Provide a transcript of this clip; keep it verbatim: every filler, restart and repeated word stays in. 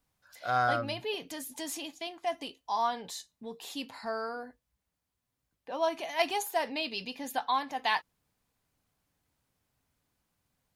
Um, like maybe does does he think that the aunt will keep her? Like I guess that maybe because the aunt at that